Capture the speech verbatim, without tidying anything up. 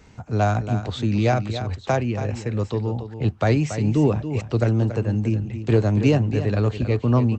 la imposibilidad presupuestaria de hacerlo todo el país, sin duda, es totalmente atendible. Pero también, desde la lógica económica,